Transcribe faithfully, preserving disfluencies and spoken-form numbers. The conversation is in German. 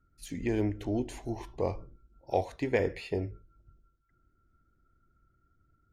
zu ihrem Tod fruchtbar, auch die Weibchen.